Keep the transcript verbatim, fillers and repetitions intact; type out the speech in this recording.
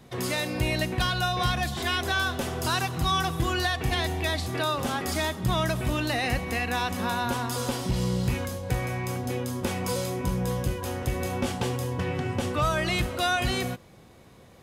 নীল কালো আর সাদা আর কোন ফুলেতে কেষ্ট আছে কোন ফুলেতে রাধা